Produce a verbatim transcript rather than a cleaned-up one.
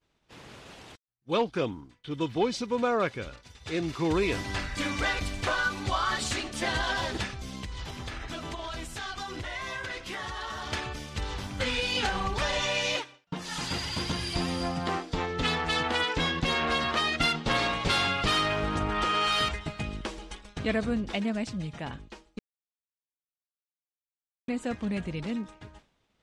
Welcome to the Voice of America in Korean. Direct from Washington, the Voice of America, V O A. 여러분 안녕하십니까? 에서 보내드리는